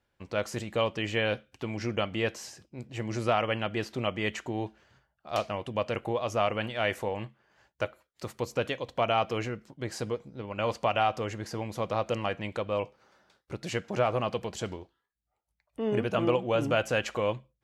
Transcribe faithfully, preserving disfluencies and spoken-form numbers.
To, jak jsi říkal ty, že to můžu nabíjet, že můžu zároveň nabíjet tu nabíječku, a, no, tu baterku a zároveň i iPhone, tak to v podstatě odpadá to, že bych se, nebo neodpadá to, že bych sebou musel tahat ten Lightning kabel, protože pořád ho na to potřebuju. Kdyby tam bylo U S B-Cčko,